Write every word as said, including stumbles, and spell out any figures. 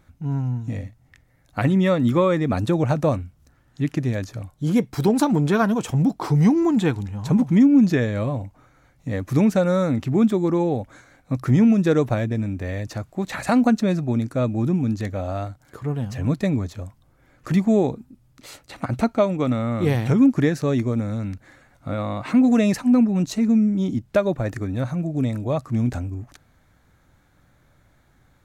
음. 예. 아니면 이거에 대해 만족을 하던 이렇게 돼야죠. 이게 부동산 문제가 아니고 전부 금융 문제군요. 전부 금융 문제예요. 예, 부동산은 기본적으로 금융 문제로 봐야 되는데 자꾸 자산 관점에서 보니까 모든 문제가 그러네요. 잘못된 거죠. 그리고 참 안타까운 거는 예. 결국은 그래서 이거는 어, 한국은행이 상당 부분 책임이 있다고 봐야 되거든요. 한국은행과 금융당국.